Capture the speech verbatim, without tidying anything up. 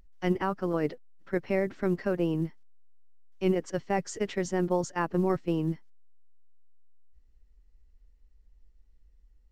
an alkaloid, prepared from codeine. In its effects it resembles apomorphine.